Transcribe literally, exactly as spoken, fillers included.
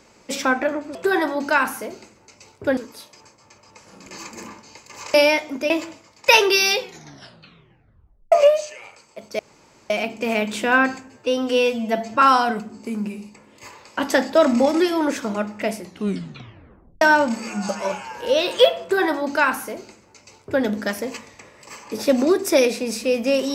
শর্টের উপরে বোকা আছে একটা হেডশট টিঙ্গে দ্য পাওয়ার অফ টিঙ্গে আচ্ছা তোর বন্ধু কোনো শর্ট খাইছে তুই একটু বোকা আছে বোকা আছে সে বুঝছে সে যে